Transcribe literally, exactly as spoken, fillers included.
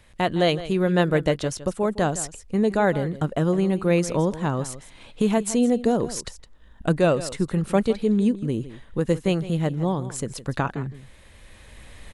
At length he remembered that just before dusk, in the garden of Evelina Gray's old house, he had seen a ghost, a ghost who confronted him mutely with a thing he had long since forgotten.